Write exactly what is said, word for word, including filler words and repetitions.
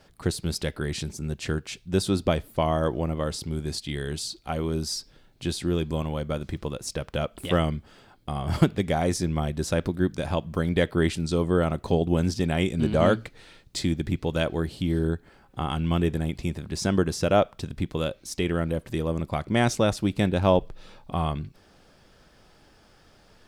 Christmas decorations in the church. This was by far one of our smoothest years. I was just really blown away by the people that stepped up yeah. from uh, the guys in my disciple group that helped bring decorations over on a cold Wednesday night in the mm-hmm. dark, to the people that were here uh, on Monday, the nineteenth of December to set up, to the people that stayed around after the eleven o'clock mass last weekend to help. Um,